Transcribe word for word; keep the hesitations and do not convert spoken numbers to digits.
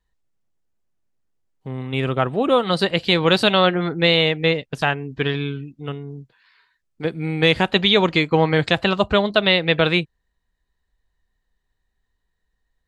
¿Un hidrocarburo? No sé, es que por eso no me, me, o sea, pero el, no- me, me dejaste pillo porque como me mezclaste las dos preguntas me, me perdí.